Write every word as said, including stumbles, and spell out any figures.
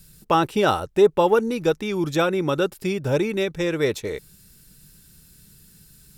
પાંખિયા તે પવનની ગતિઊર્જાની મદદથી ધરીને ફેરવે છે.